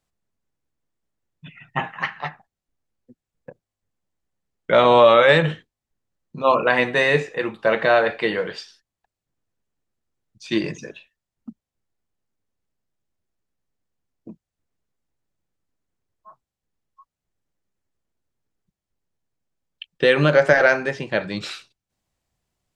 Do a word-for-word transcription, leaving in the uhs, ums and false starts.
Vamos a ver. No, la gente es eructar cada vez que llores. Sí, en serio. Tener una casa grande sin jardín.